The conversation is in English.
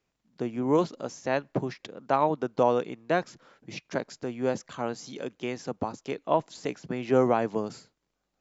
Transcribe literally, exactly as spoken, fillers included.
The euro's ascent pushed down the dollar index, which tracks the U S currency against a basket of six major rivals.